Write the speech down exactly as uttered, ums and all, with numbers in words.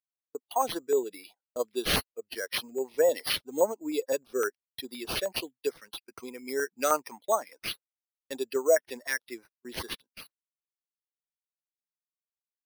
the plausibility of this objection will vanish the moment we advert to the essential difference between a mere non-compliance and a direct and active resistance.